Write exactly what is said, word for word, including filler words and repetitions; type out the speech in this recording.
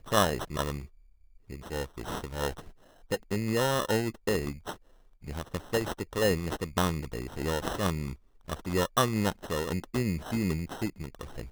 Hi, madam, he interrupted with an oath, but in your old age, you have to face the claim Mister Barnaby for your son after your unnatural and inhuman treatment of him.